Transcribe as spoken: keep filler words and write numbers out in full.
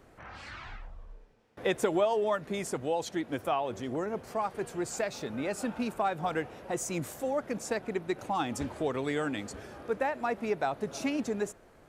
It's a well-worn piece of Wall Street mythology. We're in a profits recession. The S and P five hundred has seen four consecutive declines in quarterly earnings. But that might be about to change in this.